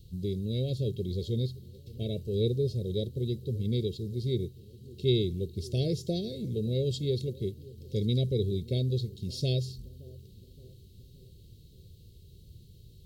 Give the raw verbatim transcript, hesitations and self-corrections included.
de nuevas autorizaciones para poder desarrollar proyectos mineros. Es decir, que lo que está, está y lo nuevo sí es lo que termina perjudicándose quizás